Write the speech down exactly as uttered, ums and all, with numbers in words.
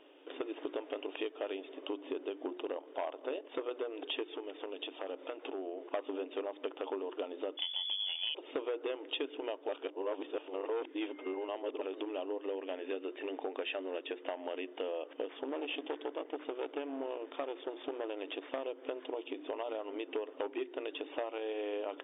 Să discutăm pentru fiecare instituție de cultură în parte, să vedem ce sume sunt necesare pentru a subvenționa spectacole organizate. Să vedem ce sume acord la luna mădură dumnealor le organizează, ținând cont că și anul acesta am mărit sumele și totodată să vedem care sunt sumele necesare pentru achiziționarea anumitor obiecte necesare